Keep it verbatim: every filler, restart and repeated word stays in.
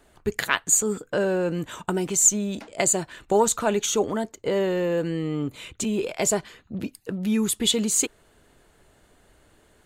begrænset, øh, og man kan sige, altså vores kollektioner, øh, de, altså vi, vi er jo specialiseret